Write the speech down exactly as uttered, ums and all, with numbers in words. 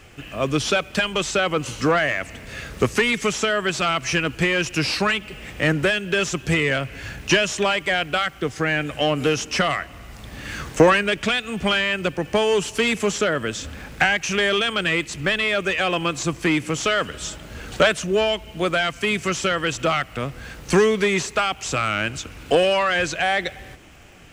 of the September seventh draft, the fee-for-service option appears to shrink and then disappear, just like our doctor friend on this chart. For in the Clinton plan, the proposed fee-for-service actually eliminates many of the elements of fee-for-service. Let's walk with our fee-for-service doctor through these stop signs, or as Ag